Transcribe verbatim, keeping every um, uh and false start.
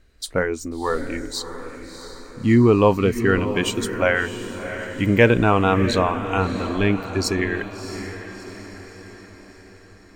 players in the world use. You will love it if you're an ambitious player. You can get it now on Amazon, and the link is here.